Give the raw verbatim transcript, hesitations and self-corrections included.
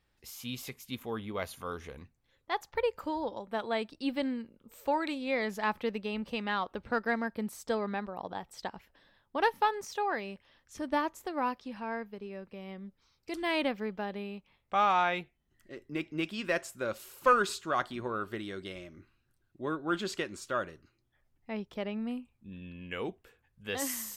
C sixty-four U S version. That's pretty cool that, like, even forty years after the game came out, the programmer can still remember all that stuff. What a fun story. So that's the Rocky Horror video game. Good night, everybody. Bye. Uh, Nick, Nikki, that's the first Rocky Horror video game. We're we're just getting started. Are you kidding me? Nope. The